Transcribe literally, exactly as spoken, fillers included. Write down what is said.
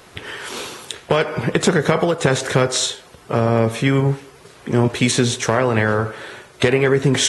But it took a couple of test cuts, a few, you know, pieces, trial and error, getting everything